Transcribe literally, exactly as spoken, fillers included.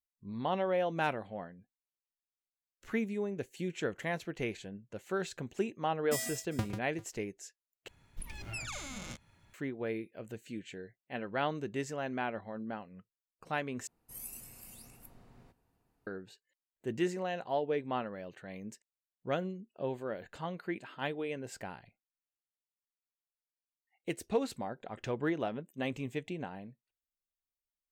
Monorail Matterhorn. Previewing the future of transportation, the first complete monorail system in the United States, freeway of the future, and around the Disneyland Matterhorn mountain, climbing curves. The Disneyland All-Way monorail trains run over a concrete highway in the sky. It's postmarked October eleventh, nineteen fifty-nine,